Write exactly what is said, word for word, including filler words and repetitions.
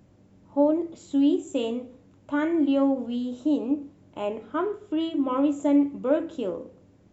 Hon Sui Sen, Tan Leo Wee Hin and Humphrey Morrison Burkill